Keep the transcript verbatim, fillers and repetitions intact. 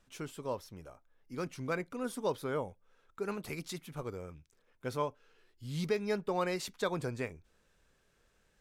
출 수가 없습니다. 이건 중간에 끊을 수가 없어요. 끊으면 되게 찝찝하거든. 그래서 이백 년 동안의 십자군 전쟁,